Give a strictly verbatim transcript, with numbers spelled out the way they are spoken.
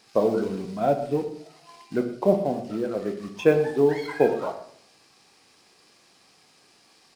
Paolo Lomazzo le confondirent avec Vincenzo Foppa.